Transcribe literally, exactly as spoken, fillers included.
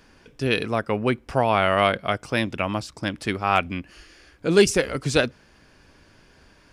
to, like a week prior, I, I clamped it. I must have clamped too hard, and at least because that,